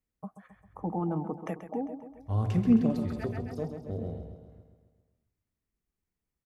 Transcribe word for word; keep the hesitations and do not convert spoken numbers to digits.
그거는 못했고. 아 캠페인도 할 수 있어 거기서? 어.